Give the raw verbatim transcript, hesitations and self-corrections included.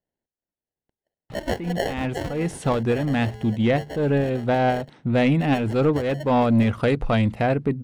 این ارزهای صادره محدودیت داره و و این ارزها رو باید با نرخ‌های پایین‌تر به